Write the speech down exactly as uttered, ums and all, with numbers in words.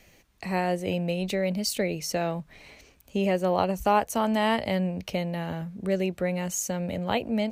has a major in history. So he has a lot of thoughts on that and can uh, really bring us some enlightenment